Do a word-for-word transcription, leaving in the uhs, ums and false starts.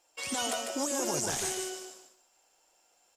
Now, where was I?